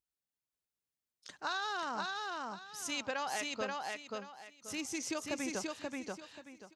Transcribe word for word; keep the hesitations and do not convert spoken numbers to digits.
Ah! Ah! Sì, però ecco, sì, però ecco. Sì, però ecco. Sì, sì, sì, ho sì, capito, sì, sì, ho capito. Sì, sì, ho capito.